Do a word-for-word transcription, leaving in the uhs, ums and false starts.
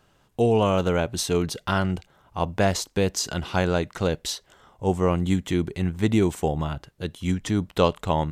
all our other episodes and our best bits and highlight clips over on YouTube in video format at youtube.com